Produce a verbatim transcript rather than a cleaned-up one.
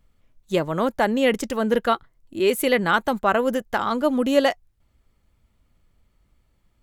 எவனோ தண்ணி அடிச்சிட்டு வந்திருக்கான், ஏசில நாத்தம் பரவுது தாங்க முடியல.